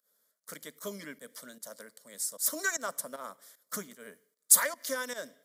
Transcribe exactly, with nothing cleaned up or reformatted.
그렇게 긍휼을 베푸는 자들을 통해서 성령이 나타나 그 일을 자유케 하는